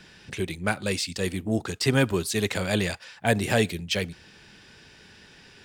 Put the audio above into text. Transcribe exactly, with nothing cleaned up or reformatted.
including Matt Lacey, David Walker, Tim Edwards, Illico Elia, Andy Hagan, Jamie